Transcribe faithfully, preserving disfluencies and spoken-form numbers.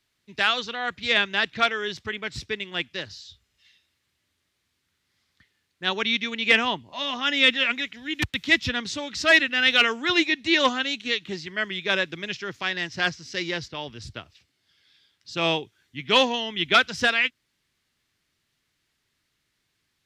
one thousand R P M, that cutter is pretty much spinning like this. Now, what do you do when you get home? Oh, honey, I did, I'm going to redo the kitchen. I'm so excited, and I got a really good deal, honey. Because you remember, you got to, the Minister of Finance has to say yes to all this stuff. So you go home, you got the set. I